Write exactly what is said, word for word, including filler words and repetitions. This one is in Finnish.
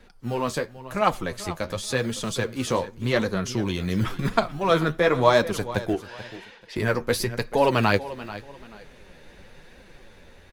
mulla on se Graflexi, kato se, missä on se iso mieletön suljin, niin mä, mulla on sellainen pervoajatus, että kun siinä rupesi sitten kolmen aikaa